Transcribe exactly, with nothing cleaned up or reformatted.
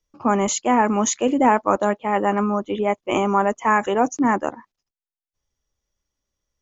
کنشگر مشکلی در وادار کردن مدیریت به اعمال تغییرات ندارد.